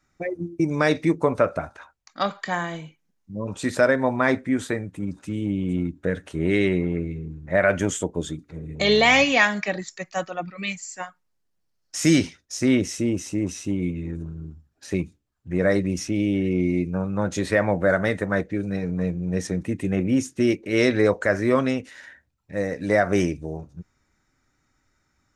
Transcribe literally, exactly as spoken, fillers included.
mai, mai più contattata. Ok. Non ci saremmo mai più sentiti perché era giusto così. E Eh, lei ha anche rispettato la promessa? Sì, sì, sì, sì, sì, mm, sì, direi di sì. Non, non ci siamo veramente mai più né, né- né sentiti né visti e le occasioni eh, le avevo.